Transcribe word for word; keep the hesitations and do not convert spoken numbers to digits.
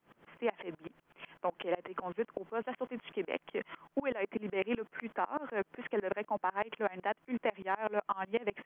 s'est affaiblie. Donc, elle a été conduite au poste de la Sûreté du Québec, où elle a été libérée là, plus tard, puisqu'elle devrait comparaître là, à une date ultérieure là, en lien avec